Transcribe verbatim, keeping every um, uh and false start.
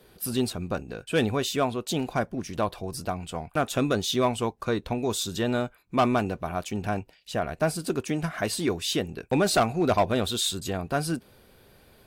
资金成本的，所以你会希望说尽快布局到投资当中。那成本希望说可以通过时间呢慢慢的把它均摊下来，但是这个均摊还是有限的。我们散户的好朋友是时间啊，但是